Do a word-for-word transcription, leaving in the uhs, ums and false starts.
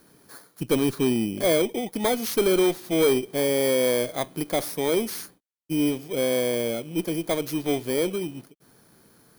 Que também foi... É, o, o que mais acelerou foi é, aplicações que é, muita gente estava desenvolvendo,